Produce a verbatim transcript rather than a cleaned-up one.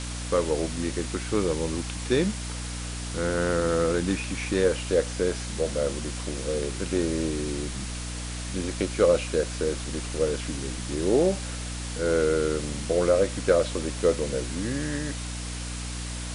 pas avoir oublié quelque chose avant de vous quitter. Euh, les fichiers H T Access, bon ben vous les trouverez, les, les écritures H T Access, vous les trouverez à la suite de la vidéo. Euh, bon, la récupération des codes, on a vu.